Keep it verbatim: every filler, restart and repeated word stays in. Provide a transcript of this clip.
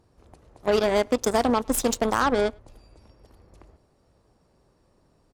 Leute, bitte seid doch mal ein bisschen spendabel.